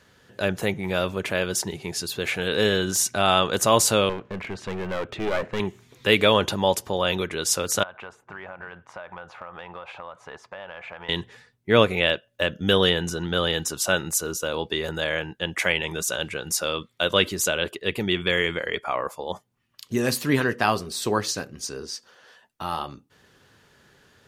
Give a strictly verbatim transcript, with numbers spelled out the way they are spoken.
I'm thinking of, which I have a sneaking suspicion it is. Um, it's also interesting to note, too, I think they go into multiple languages, so it's not just three hundred segments from English to, let's say, Spanish. I mean, you're looking at, at millions and millions of sentences that will be in there and, and training this engine. So like you said, it, it can be very, very powerful. Yeah, that's three hundred thousand source sentences. Um,